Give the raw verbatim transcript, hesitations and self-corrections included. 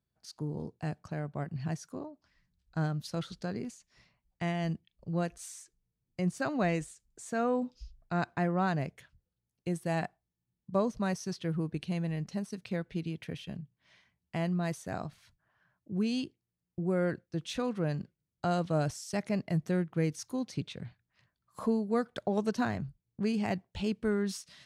school at Clara Barton High School, um, social studies. And what's in some ways so uh, ironic is that both my sister, who became an intensive care pediatrician, and myself, we were the children of a second and third grade school teacher who worked all the time. We had papers